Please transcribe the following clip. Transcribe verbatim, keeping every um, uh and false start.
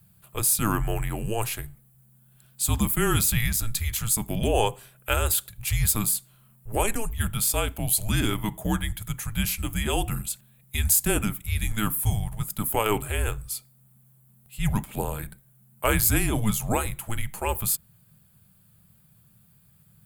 a ceremonial washing. So the Pharisees and teachers of the law asked Jesus, "Why don't your disciples live according to the tradition of the elders, instead of eating their food with defiled hands?" He replied, "Isaiah was right when he prophesied